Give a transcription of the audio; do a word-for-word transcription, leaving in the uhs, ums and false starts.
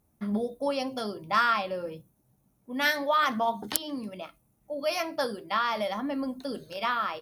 บุ๊กกูยังตื่นได้เลยกูนั่งวาดบล็อกกิ้งอยู่เนี่ยกูก็ยังตื่นได้เลยแล้วทำไมมึงตื่นไม่ได้